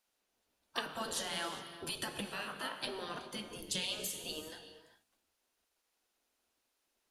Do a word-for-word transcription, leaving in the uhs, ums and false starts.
Apogeo, vita privata e morte di James Dean.